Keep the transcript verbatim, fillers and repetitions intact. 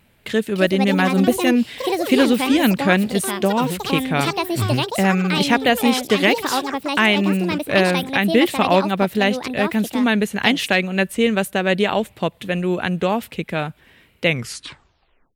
Begriff, über den wir mal so ein bisschen philosophieren können, ist Dorfkicker. Ähm, ich habe da jetzt nicht direkt ein, äh, ein Bild vor Augen, aber vielleicht äh, kannst du mal ein bisschen einsteigen und erzählen, was da bei dir aufpoppt, wenn du an Dorfkicker denkst.